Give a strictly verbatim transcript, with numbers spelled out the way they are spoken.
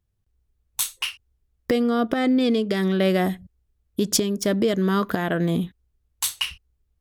Piŋo pe anene gang lega i ceng cabit ma okato ni?